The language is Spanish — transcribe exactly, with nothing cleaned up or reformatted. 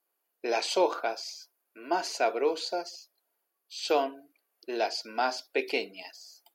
Las hojas más sabrosas son las más pequeñas.